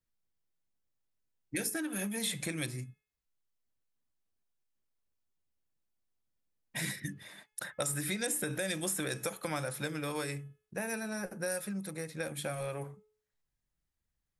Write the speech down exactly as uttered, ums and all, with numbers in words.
يا اسطى انا ما بحبش الكلمه دي. اصل في ناس صدقني بص بقت تحكم على الافلام اللي هو ايه، لا لا لا لا ده فيلم تجاري لا مش هروح.